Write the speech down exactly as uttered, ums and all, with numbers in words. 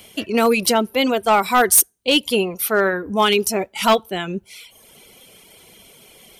You know, we jump in with our hearts aching for wanting to help them.